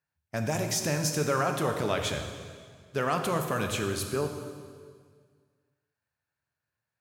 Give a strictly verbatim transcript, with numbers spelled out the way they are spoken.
And that extends to their outdoor collection. Their outdoor furniture is built